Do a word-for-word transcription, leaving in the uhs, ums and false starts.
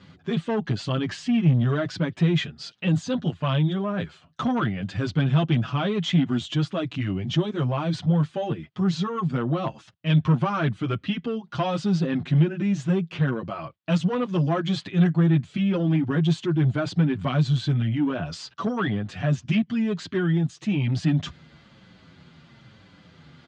They focus on exceeding your expectations and simplifying your life. Corient has been helping high achievers just like you enjoy their lives more fully, preserve their wealth, and provide for the people, causes, and communities they care about. As one of the largest integrated fee-only registered investment advisors in the U S, Corient has deeply experienced teams in